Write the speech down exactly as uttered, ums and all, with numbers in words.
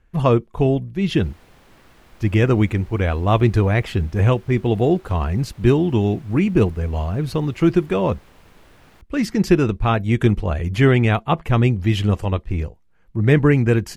hope called Vision. Together we can put our love into action to help people of all kinds build or rebuild their lives on the truth of God. Please consider the part you can play during our upcoming Vision-a-thon appeal, remembering that it's